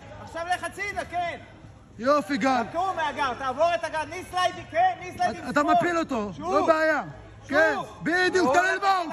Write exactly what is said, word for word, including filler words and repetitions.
עכשיו לחצינה, כן. יופי, גל. תקום מהגר, תעבור את הגר, ניס ליידי, כן, ניס ליידי. אתה מפיל אותו, לא בעיה. כן, בדיוק, תלל בו.